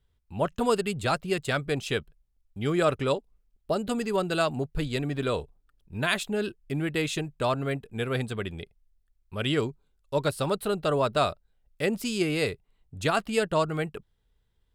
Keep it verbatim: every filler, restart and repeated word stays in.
మొట్టమొదటి జాతీయ ఛాంపియన్షిప్ న్యూయార్క్లో పంతొమ్మిది వందల ముప్పై ఎనిమిదిలో నేషనల్ ఇన్విటేషన్ టోర్నమెంట్ నిర్వహించబడింది మరియు ఒక సంవత్సరం తరువాత ఎన్సిఏఏ జాతీయ టోర్నమెంట్.